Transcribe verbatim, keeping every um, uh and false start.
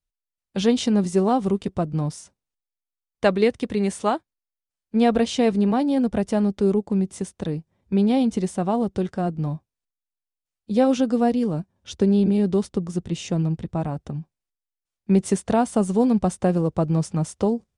Женщина взяла в руки поднос. Таблетки принесла? Не обращая внимания на протянутую руку медсестры, меня интересовало только одно. Я уже говорила, что не имею доступ к запрещенным препаратам. Медсестра со звоном поставила поднос на стол